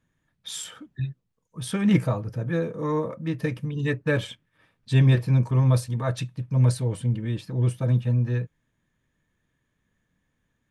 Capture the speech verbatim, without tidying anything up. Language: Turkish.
Su- Suni kaldı tabii. O bir tek Milletler Cemiyeti'nin kurulması gibi, açık diplomasi olsun gibi, işte ulusların kendi